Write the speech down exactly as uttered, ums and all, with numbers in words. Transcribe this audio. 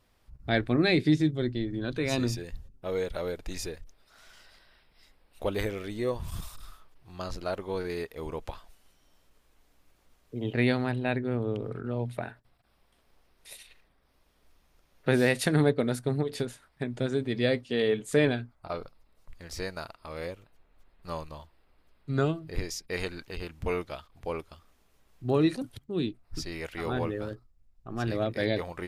A ver, pon una difícil porque si no te Sí, gano. sí. A ver, a ver, dice, ¿cuál es el río más largo de Europa? El río más largo de Europa. Pues de hecho no me conozco muchos, entonces diría que el Sena, A ver, el Sena, a ver. No, no. ¿no? Es, es el, es el Volga, Volga. ¿Volga? Uy, Sí, el río jamás le Volga. va, jamás le Sí, va a es que es pegar. un río